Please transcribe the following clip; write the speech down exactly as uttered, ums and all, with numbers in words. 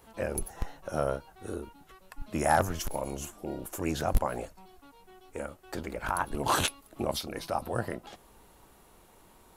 and uh, the, the average ones will freeze up on you, you know, because they get hot, and all of a sudden they stop working.